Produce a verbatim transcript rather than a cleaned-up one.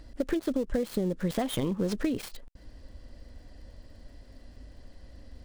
The principal person in the procession was a priest.